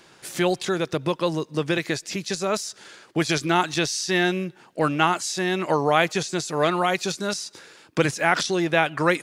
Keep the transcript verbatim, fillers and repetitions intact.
filter that the book of Le- Leviticus teaches us, which is not just sin or not sin or righteousness or unrighteousness, but it's actually that great